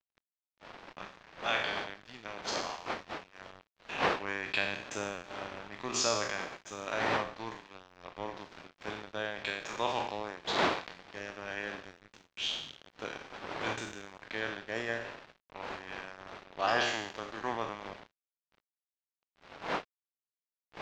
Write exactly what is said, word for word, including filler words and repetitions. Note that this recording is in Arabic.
آه، جديدة بصراحة يعني، وكانت آه، نيكول سابا كانت آه، أجمل دور آه، برضه في الفيلم ده يعني، كانت إضافة قوية بصراحة. كانت جاية بقى هي البنت مش البنت الدنماركية اللي جاية و- وعاشوا تجربة دنماركية.